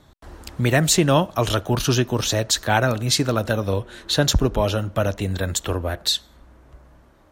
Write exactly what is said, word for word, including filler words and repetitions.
Mirem, si no, els recursos i cursets que ara a l'inici de la tardor se'ns proposen per a tindre'ns torbats.